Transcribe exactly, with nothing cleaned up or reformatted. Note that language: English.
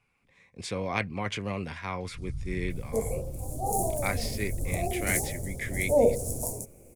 And so I'd march around the house with it. Um, I sit and try to recreate these